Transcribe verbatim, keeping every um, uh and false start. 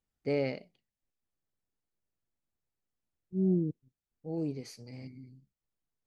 で、うん、多いですね。